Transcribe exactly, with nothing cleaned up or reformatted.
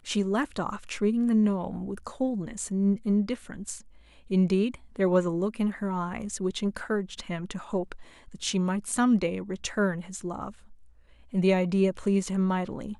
She left off treating the gnome with coldness and indifference. Indeed, there was a look in her eyes which encouraged him to hope that she might some day return his love, and the idea pleased him mightily.